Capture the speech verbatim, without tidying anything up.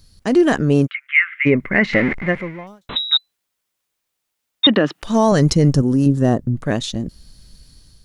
I do not mean to give the impression that the law... Does Paul intend to leave that impression?